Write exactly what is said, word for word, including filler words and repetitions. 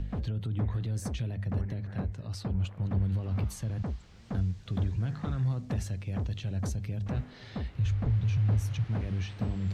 Tudjuk, hogy az cselekedetek, tehát az, hogy most mondom, hogy valakit szeret, nem tudjuk meg, hanem ha teszek érte, cselekszek érte, és pontosan ez csak megerősítem, amit